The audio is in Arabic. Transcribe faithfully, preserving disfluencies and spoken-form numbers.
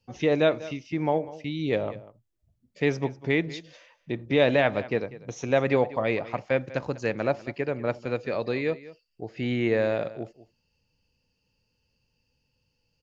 في لعب في في مو في آه، فيسبوك بيج بتبيع لعبة كده، بس اللعبة دي واقعية حرفيا. بتاخد زي ملف كده، الملف ده فيه قضية وفي آه،